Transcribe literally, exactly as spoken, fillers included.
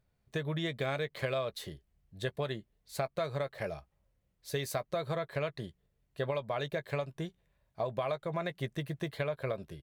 କେତେଗୁଡ଼ିଏ ଗାଁରେ ଖେଳ ଅଛି, ଯେପରି, ସାତଘର ଖେଳ । ସେଇ ସାତଘର ଖେଳଟି କେବଳ ବାଳିକା ଖେଳନ୍ତି ଆଉ ବାଳକମାନେ କିତିକିତି ଖେଳ ଖେଳନ୍ତି ।